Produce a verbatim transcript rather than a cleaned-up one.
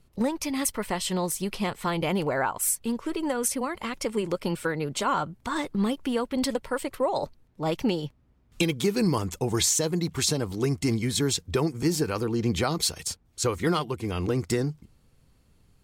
LinkedIn has professionals you can't find anywhere else, including those who aren't actively looking for a new job, but might be open to the perfect role, like me. In a given month, over seventy percent of LinkedIn users don't visit other leading job sites. So if you're not looking on LinkedIn,